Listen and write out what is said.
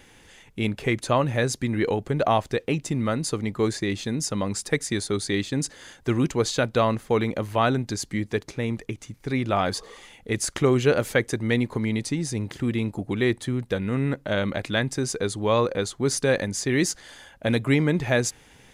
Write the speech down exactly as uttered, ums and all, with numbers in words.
in Cape Town has been reopened after eighteen months of negotiations amongst taxi associations. The route was shut down following a violent dispute that claimed eighty-three lives. Its closure affected many communities, including Guguletu, Danun, um, Atlantis, as well as Worcester and Ceres. An agreement has